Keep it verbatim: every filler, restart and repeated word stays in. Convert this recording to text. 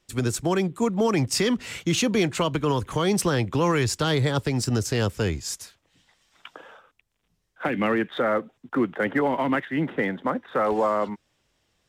This morning. Good morning, Tim. You should be in tropical North Queensland. Glorious day. How are things in the southeast? Hey, Murray. It's uh, good, thank you. I'm actually in Cairns, mate. So um,